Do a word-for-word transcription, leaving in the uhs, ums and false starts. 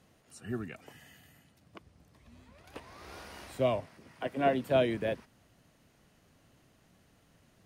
So here we go. So I can already tell you that